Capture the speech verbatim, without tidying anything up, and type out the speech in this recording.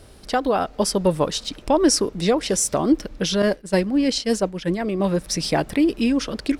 Siodła osobowości. Pomysł wziął się stąd, że zajmuje się zaburzeniami mowy w psychiatrii i już od kilku